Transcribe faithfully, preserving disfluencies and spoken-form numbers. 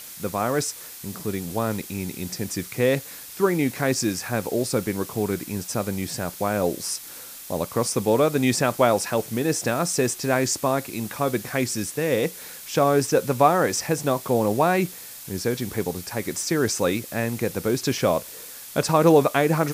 the virus, including one in intensive care. Three new cases have also been recorded in southern New South Wales. While across the border, the New South Wales Health Minister says today's spike in COVID cases there shows that the virus has not gone away and is urging people to take it seriously and get the booster shot. A total of eight hundred